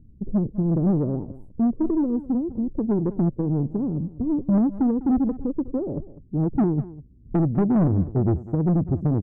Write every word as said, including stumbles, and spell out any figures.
I can't find anywhere else, including those who aren't actively looking for a new job, but might be open to the perfect role, like me. In a given month, over seventy percent of